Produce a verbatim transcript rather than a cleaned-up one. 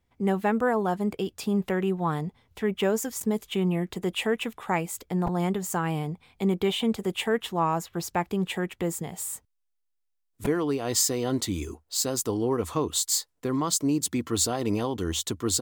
November eleventh, eighteen thirty-one, through Joseph Smith Junior to the Church of Christ in the Land of Zion, in addition to the church laws respecting church business. Verily I say unto you, says the Lord of hosts, there must needs be presiding elders to preside